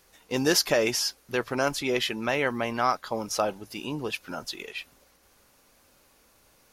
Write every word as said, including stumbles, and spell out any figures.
In this case, their pronunciation may or may not coincide with the English pronunciation.